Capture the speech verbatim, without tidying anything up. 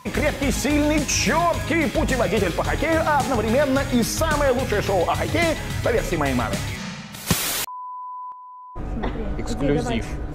Крепкий, сильный, четкий путеводитель по хоккею, а одновременно и самое лучшее шоу о хоккее по версии моей мамы. Смотри, эксклюзив.